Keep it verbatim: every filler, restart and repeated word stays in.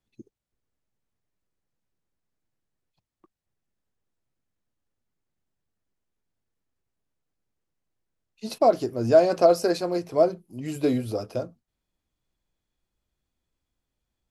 Hiç fark etmez. Yan yatarsa yaşama ihtimal yüzde yüz zaten.